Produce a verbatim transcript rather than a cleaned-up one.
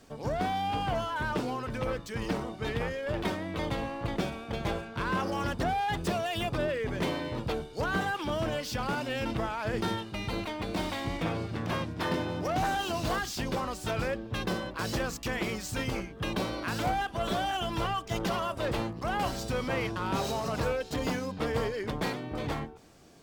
Oh, I wanna do it to you, baby. I wanna do it to you, baby, while the moon is shining bright. Well, why she wanna sell it, I just can't see. I love a little monkey coffee, belongs to me. I wanna do it to you, baby.